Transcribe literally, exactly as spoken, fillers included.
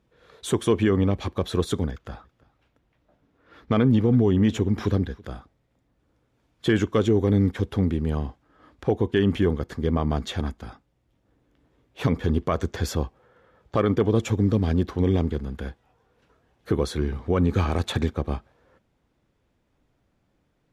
숙소 비용이나 밥값으로 쓰곤 했다. 나는 이번 모임이 조금 부담됐다. 제주까지 오가는 교통비며 포커게임 비용 같은 게 만만치 않았다. 형편이 빠듯해서 다른 때보다 조금 더 많이 돈을 남겼는데 그것을 원희가 알아차릴까 봐